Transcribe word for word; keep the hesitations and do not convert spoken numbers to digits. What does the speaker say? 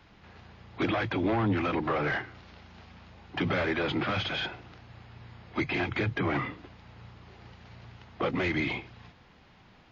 We'd like to warn your little brother. Too bad he doesn't trust us. We can't get to him. But maybe